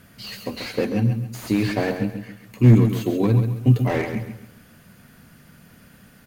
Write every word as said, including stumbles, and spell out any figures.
Schwammen, Seescheiden, Bryozoen und Algen.